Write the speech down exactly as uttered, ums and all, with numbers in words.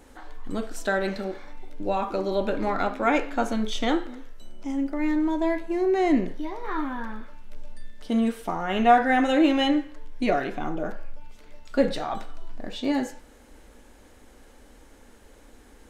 And look, starting to walk a little bit more upright, Cousin Chimp and Grandmother Human. Yeah. Can you find our Grandmother Human? You already found her. Good job. There she is.